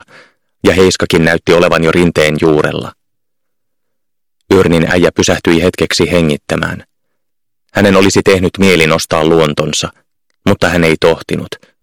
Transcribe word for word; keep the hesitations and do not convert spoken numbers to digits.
ja Heiskakin näytti olevan jo rinteen juurella. Björnin äijä pysähtyi hetkeksi hengittämään. Hänen olisi tehnyt mieli nostaa luontonsa, mutta hän ei tohtinut,